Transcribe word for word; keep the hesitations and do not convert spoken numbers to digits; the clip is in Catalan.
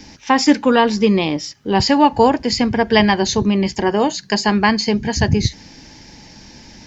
Fa circular els diners; la seua cort és sempre plena de subministradors que se'n van sempre satisfets.